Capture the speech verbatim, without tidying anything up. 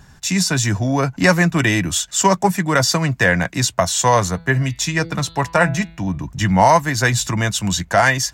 cortiças de rua e aventureiros. Sua configuração interna espaçosa permitia transportar de tudo, de móveis a instrumentos musicais,